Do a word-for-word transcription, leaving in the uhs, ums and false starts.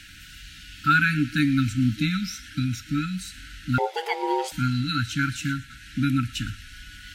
Ara entenc els motius pels quals l'administrador de la xarxa va marxar.